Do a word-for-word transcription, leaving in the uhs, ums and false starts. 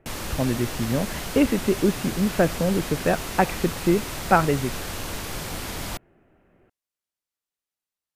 prendre des décisions, et c'était aussi une façon de se faire accepter par les équipes.